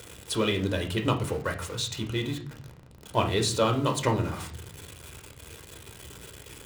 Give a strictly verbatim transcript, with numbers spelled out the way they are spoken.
It's early in the day, kid, not before breakfast, he pleaded. Honest, I'm not strong enough.